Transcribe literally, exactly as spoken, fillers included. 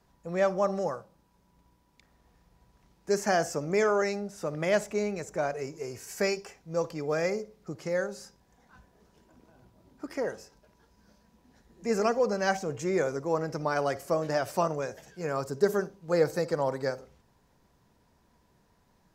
And we have one more. This has some mirroring, some masking. It's got a, a fake Milky Way. Who cares? Who cares? These are not going to National Geo. They're going into my like phone to have fun with. You know, it's a different way of thinking altogether.